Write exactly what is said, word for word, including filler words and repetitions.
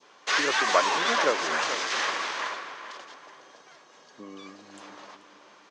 이가 좀 많이 힘들더라고요. 음.